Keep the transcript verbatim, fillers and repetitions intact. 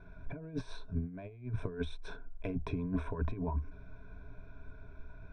Paris, May first, eighteen forty-one.